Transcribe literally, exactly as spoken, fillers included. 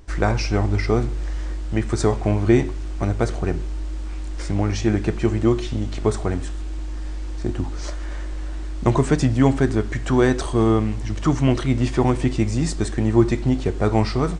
Flash, ce genre de choses. Mais il faut savoir qu'en vrai, on n'a pas ce problème. C'est mon logiciel de capture vidéo qui, qui pose problème. C'est tout. Donc en fait, cette vidéo en fait, va plutôt être... Euh, je vais plutôt vous montrer les différents effets qui existent, parce que niveau technique, il n'y a pas grand chose.